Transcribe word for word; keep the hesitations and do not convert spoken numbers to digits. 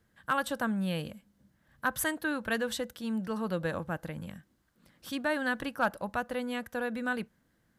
Ale čo tam nie je? Absentujú predovšetkým dlhodobé opatrenia. Chýbajú napríklad opatrenia, ktoré by mali